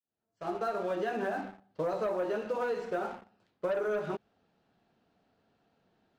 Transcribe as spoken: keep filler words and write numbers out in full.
शानदार वजन है, थोड़ा सा वजन तो है इसका, पर हम